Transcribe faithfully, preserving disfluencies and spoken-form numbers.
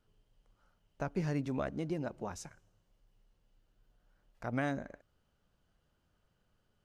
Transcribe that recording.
tapi hari Jumatnya dia nggak puasa. Karena